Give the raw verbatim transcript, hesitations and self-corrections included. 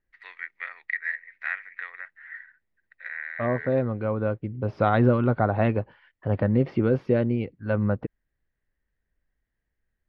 توبك بقى وكده، يعني انت عارف الجو ده. اه آه. فاهم الجو ده اكيد، بس عايز اقول لك على حاجه. انا كان نفسي بس يعني لما